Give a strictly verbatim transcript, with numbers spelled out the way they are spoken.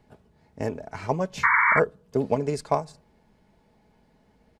And how much are one of these cost?